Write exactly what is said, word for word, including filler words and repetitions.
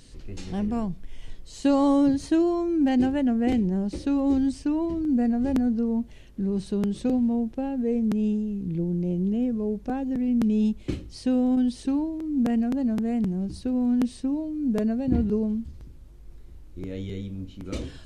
É bom. Sun, sun, beno, beno, beno, sun, sun, beno, beno, du. Lu, sun, sun, vou pra venir, lu, nenê, vou pra dormir. Sun, sun, beno, beno, beno, sun, sun, beno, beno, du. E aí, aí, multival?